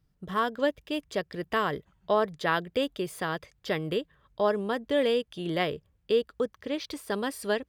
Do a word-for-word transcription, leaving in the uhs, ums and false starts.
भागवत के चक्रताल और जागटे के साथ चण्डे और मद्दळे की लय एक उत्कृष्ट समस्वर